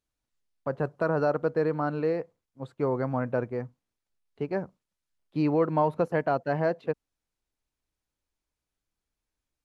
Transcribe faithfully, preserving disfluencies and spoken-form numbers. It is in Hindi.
पचहत्तर हजार रुपये तेरे मान ले, उसके हो गए मॉनिटर के। ठीक है। कीबोर्ड माउस का सेट आता है छः।